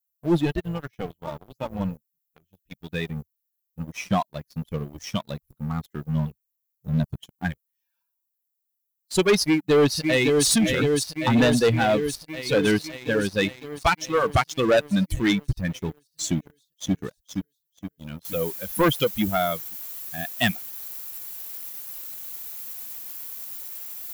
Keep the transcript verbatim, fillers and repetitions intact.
What was it? I did another show as well. What was that one? It was just people dating, and it was shot like some sort of, it was shot like the Master of None on Netflix. Anyway. So basically, there is a there is suitor, there is, and then they have, so there's there is a bachelor or bachelorette, and then three potential suitors. Suitor, suitor, suitor, you know. So uh, first up, you have uh, Emma.